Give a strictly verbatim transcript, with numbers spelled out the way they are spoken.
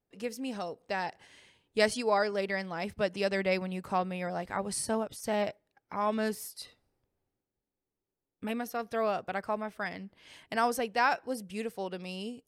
it gives me hope that, yes, you are later in life, but the other day when you called me, you were like, I was so upset. I almost made myself throw up, but I called my friend. And I was like, that was beautiful to me.